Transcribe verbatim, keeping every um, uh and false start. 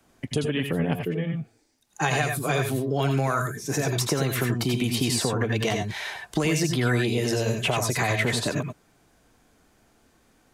activity for an afternoon? I have I have one more. I'm stealing from D B T sort of again. Blaise Aguirre is a child psychiatrist at